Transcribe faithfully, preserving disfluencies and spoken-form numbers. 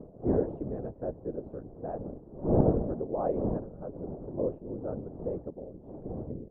Here she manifested a certain sadness. Her delight at her husband's promotion was unmistakable, and she continued.